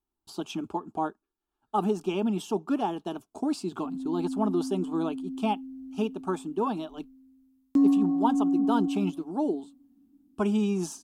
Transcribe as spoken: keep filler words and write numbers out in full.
such an important part of his game, and he's so good at it that of course he's going to. Like, it's one of those things where, like, you can't hate the person doing it. Like, if you want something done, change the rules. But he's